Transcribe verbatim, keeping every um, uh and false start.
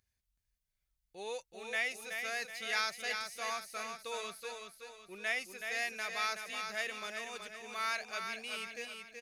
ओ उन्नैस सय छियासठि सँ संतोष, उन्नैस सय नवासी धरि मनोज कुमार अभिनीत